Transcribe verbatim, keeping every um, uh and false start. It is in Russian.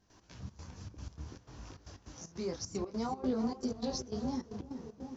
сбер сегодня у алены день рождения